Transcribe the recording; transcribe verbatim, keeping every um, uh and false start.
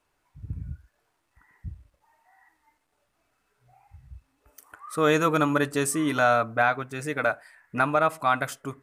so ఏదో ఒక number ఇచ్చేసి ఇలా బ్యాక్ వచ్చేసి ఇక్కడ నెంబర్ ఆఫ్ కాంటాక్ట్స్ టు